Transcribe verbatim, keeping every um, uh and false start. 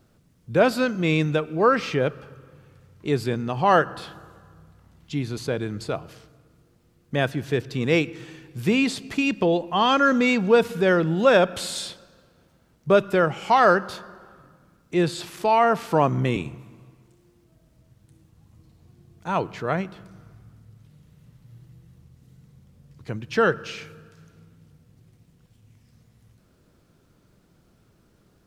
doesn't mean that worship is in the heart. Jesus said it himself. Matthew fifteen eight, these people honor me with their lips, but their heart is far from me. Ouch, right? We come to church.